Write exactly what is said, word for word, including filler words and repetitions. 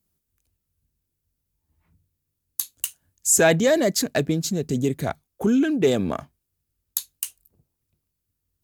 Sadiya na cin abinci da ta girka kullum da yamma.